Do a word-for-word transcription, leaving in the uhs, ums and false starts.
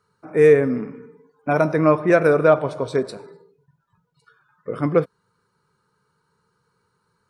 eh, una gran tecnología alrededor de la poscosecha. Por ejemplo,